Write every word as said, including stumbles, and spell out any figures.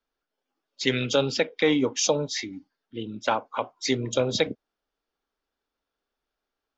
漸進式肌肉鬆弛練習及漸進式